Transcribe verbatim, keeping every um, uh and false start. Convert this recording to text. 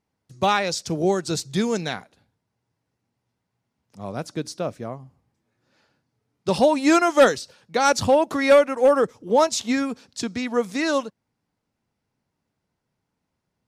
bias towards us doing that. Oh, that's good stuff, y'all. The whole universe, God's whole created order wants you to be revealed